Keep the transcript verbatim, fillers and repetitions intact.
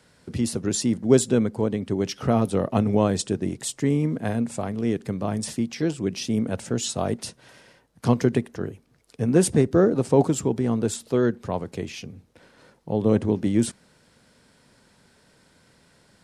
a piece of received wisdom according to which crowds are unwise to the extreme, and finally it combines features which seem at first sight contradictory. In this paper, the focus will be on this third provocation, although it will be useful